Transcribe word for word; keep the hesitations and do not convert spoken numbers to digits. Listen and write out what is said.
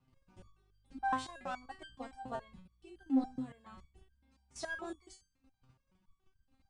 বাসায় বাংলাতে কথা বলেন, কিন্তু মন ভরে না। শ্রাবন্তী